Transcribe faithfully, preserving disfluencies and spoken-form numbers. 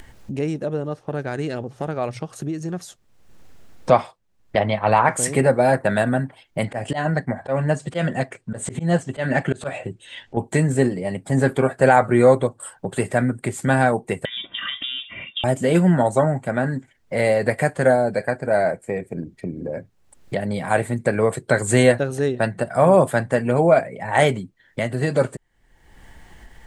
جيد ابدا ان انا اتفرج عليه. انا بتفرج على شخص بيأذي نفسه. صح. يعني على انت عكس فاهم. كده بقى تماما، انت هتلاقي عندك محتوى الناس بتعمل اكل، بس في ناس بتعمل اكل صحي وبتنزل، يعني بتنزل تروح تلعب رياضة وبتهتم بجسمها وبتهتم. هتلاقيهم معظمهم كمان آه، دكاترة دكاترة في في ال- في ال- يعني عارف انت اللي هو في التغذية. تغذية. فانت اه فانت اللي هو عادي، يعني انت تقدر